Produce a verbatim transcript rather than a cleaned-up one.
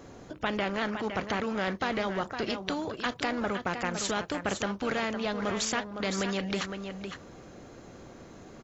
Pandanganku pertarungan pada waktu itu akan merupakan suatu pertempuran yang merusak dan menyedih.